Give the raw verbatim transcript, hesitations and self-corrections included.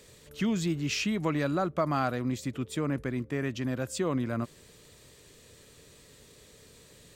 Chiusi gli scivoli all'Alpamare, un'istituzione per intere generazioni. La no-